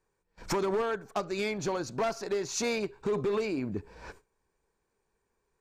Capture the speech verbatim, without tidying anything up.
For the word of the angel is, blessed is she who believed,